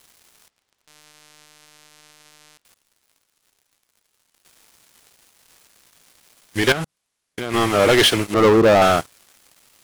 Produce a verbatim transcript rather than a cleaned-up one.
Mira, mira, no, la verdad que yo no, no lo hubiera